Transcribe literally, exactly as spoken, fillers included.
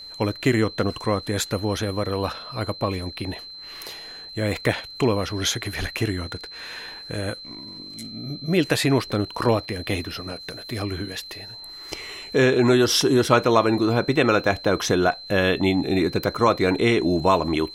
Olet kirjoittanut Kroatiasta vuosien varrella aika paljonkin ja ehkä tulevaisuudessakin vielä kirjoitat. Miltä sinusta nyt Kroatian kehitys on näyttänyt ihan lyhyesti? No jos, jos ajatellaan niin kuin tähän pidemmällä tähtäyksellä, niin, niin tätä Kroatian E U-valmiutta,